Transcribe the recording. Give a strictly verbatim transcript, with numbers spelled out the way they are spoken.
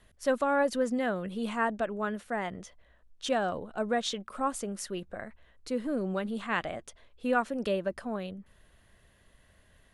So far as was known, he had but one friend, Joe, a wretched crossing sweeper, to whom, when he had it, he often gave a coin.